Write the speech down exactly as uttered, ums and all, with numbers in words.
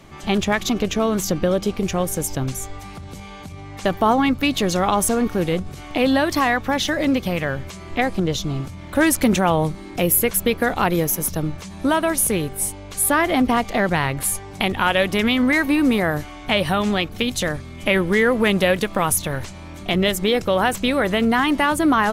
and traction control and stability control systems. The following features are also included: a low tire pressure indicator, air conditioning, cruise control, a six-speaker audio system, leather seats, side impact airbags, an auto-dimming rearview mirror, a HomeLink feature, a rear window defroster, and this vehicle has fewer than nine thousand miles.